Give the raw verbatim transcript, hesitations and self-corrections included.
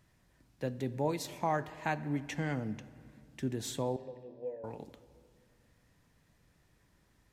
that the boy's heart had returned to the soul of the world.